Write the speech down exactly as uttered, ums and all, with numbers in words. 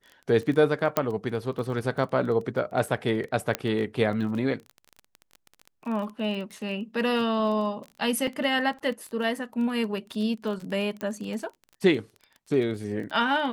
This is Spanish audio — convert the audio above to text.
Entonces pintas esa capa, luego pintas otra sobre esa capa, luego pintas hasta que, hasta que queda al mismo nivel. Ok, ok. Pero ahí se crea la textura esa como de huequitos, vetas y eso. Sí, sí, sí, sí. Ah,